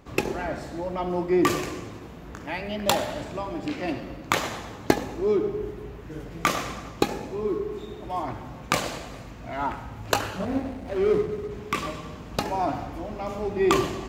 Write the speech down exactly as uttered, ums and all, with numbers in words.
Press, no num, no gain. Hang in there as long as you can. Good. Good. Come on. Yeah. Come on. No num, no gain.